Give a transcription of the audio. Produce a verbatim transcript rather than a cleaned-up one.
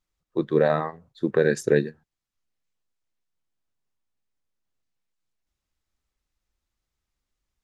futura superestrella.